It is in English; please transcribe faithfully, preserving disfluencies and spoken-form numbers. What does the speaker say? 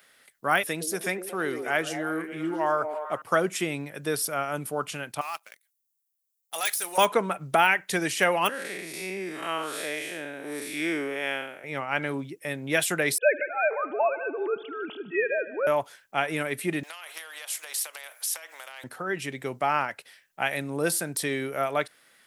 right? Things to think through as you're, you are approaching this uh, unfortunate topic. Alexa, welcome back to the show. On you, you know, I know in yesterday's well, uh, you know, if you did not hear yesterday's segment, I encourage you to go back uh, and listen to uh, like